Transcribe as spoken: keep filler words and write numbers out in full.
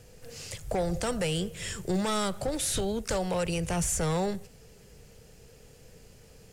com também uma consulta, uma orientação